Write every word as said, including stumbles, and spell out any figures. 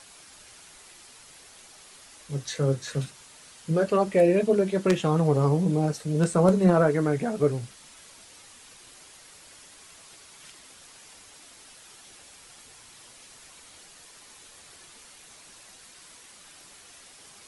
अच्छा अच्छा। मैं थोड़ा कैरियर को लेके परेशान हो रहा हूँ। मैं मुझे समझ नहीं आ रहा कि मैं क्या करूँ।